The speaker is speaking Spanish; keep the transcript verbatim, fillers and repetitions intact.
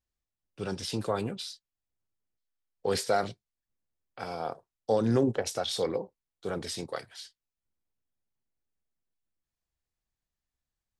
durante cinco años, o estar uh, o nunca estar solo durante cinco años.